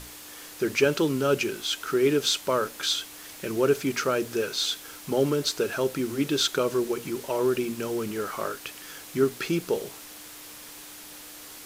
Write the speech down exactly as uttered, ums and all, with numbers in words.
They're gentle nudges, creative sparks, and what if you tried this? Moments that help you rediscover what you already know in your heart. Your people